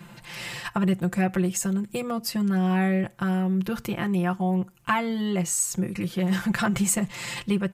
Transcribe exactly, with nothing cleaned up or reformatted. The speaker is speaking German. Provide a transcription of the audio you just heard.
Aber nicht nur körperlich, sondern emotional, ähm, durch die Ernährung, alles Mögliche kann diese Leber